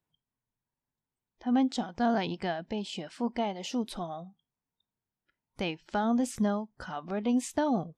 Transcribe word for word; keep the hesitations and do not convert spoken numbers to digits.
他们找到了一个被雪覆盖的树丛。They found the snow covered in snow.